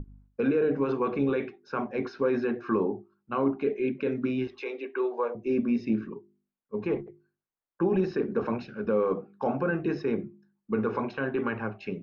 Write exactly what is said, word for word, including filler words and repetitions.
Earlier it was working like some X Y Z flow. Now it can, it can be changed to A B C flow. Okay, tool is same, the function, the component is same, but the functionality might have changed.